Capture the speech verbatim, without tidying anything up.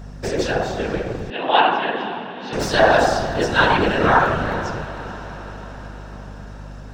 Success, do we? In one sense, success is not even in our hands.